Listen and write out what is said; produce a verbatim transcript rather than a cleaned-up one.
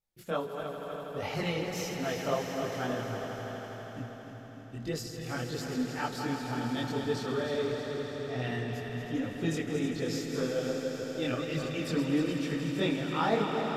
felt the headaches, and I felt the kind of the, the dis, kind of just an absolute kind of mental disarray, and you know, physically just uh, you know, it's, it's a really tricky thing. And I